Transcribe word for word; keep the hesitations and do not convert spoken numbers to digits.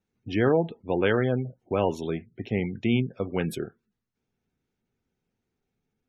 Gerald Valerian Wellesley became Dean of Windsor.